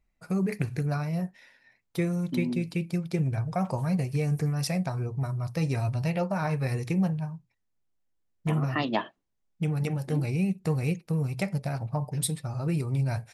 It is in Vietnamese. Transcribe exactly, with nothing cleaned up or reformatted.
Khó biết được tương lai á, chứ Ừ. chứ chứ chứ chứ, chứ mình đã không có còn mấy thời gian tương lai sáng tạo được, mà mà tới giờ mình thấy đâu có ai về để chứng minh đâu. nhưng Đó mà hay nhỉ. nhưng mà nhưng mà tôi Ừ. nghĩ tôi nghĩ tôi nghĩ chắc người ta cũng không cũng sững sờ, ví dụ như là